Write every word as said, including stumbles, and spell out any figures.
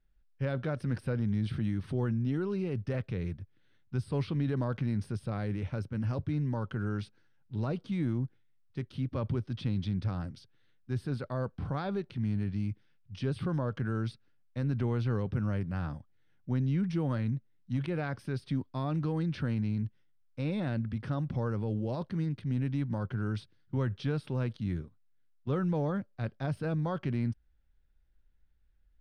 Hey, I've got some exciting news for you. For nearly a decade, the Social Media Marketing Society has been helping marketers like you to keep up with the changing times. This is our private community just for marketers, and the doors are open right now. When you join, you get access to ongoing training and become part of a welcoming community of marketers who are just like you. Learn more at S M Marketing.